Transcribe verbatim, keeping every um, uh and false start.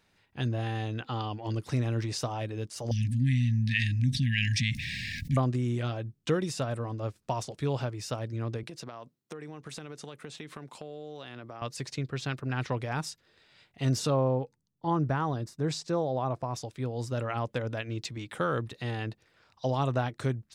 And then um, on the clean energy side, it's a lot of wind and nuclear energy. But on the uh, dirty side, or on the fossil fuel heavy side, you know, that gets about thirty-one percent of its electricity from coal and about sixteen percent from natural gas. And so on balance, there's still a lot of fossil fuels that are out there that need to be curbed. And a lot of that could